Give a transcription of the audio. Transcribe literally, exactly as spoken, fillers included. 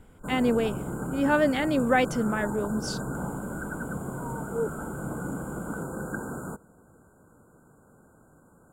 Anyway, you haven't any right in my rooms.